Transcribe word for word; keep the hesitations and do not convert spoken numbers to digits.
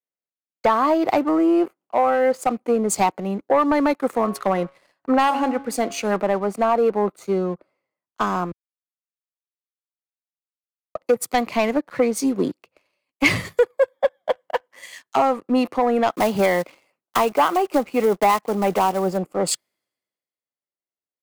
died, I believe, or something is happening, or my microphone's going. I'm not one hundred percent sure, but I was not able to. Um, it's been kind of a crazy week of me pulling up my hair. I got my computer back when my daughter was in first